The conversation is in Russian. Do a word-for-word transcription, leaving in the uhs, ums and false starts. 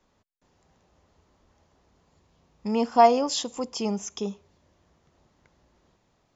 михаил шуфутинский